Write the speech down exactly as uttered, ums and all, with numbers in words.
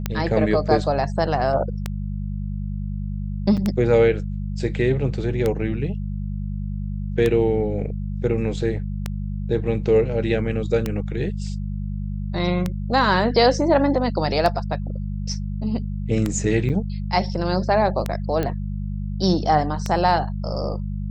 En Ay, pero cambio, pues, Coca-Cola salado. pues a ver, sé que de pronto sería horrible, pero, pero no sé, de pronto haría menos daño, ¿no crees? Eh, no, yo sinceramente me comería la pasta cruda. ¿En serio? Ay, es que no me gusta la Coca-Cola. Y además salada. Ugh.